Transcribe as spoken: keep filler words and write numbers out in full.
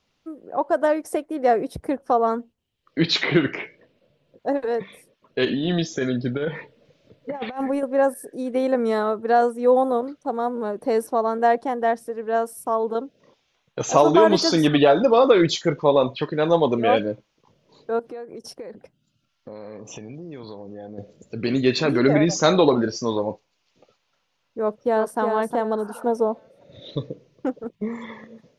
O kadar yüksek değil ya. üç kırk falan. üç kırk. Evet. E iyiymiş seninki de. Ya ben bu yıl biraz iyi değilim ya. Biraz yoğunum, tamam mı? Tez falan derken dersleri biraz saldım. Ya Ya sallıyormuşsun gibi toparlayacağız. geldi bana da üç kırk falan. Çok inanamadım Yok yani. yok yok, üç kırk. Ha, senin de iyi o zaman yani. E, Beni geçen İyi bölüm de. birincisi sen de olabilirsin o zaman. Yok ya, sen varken bana düşmez o.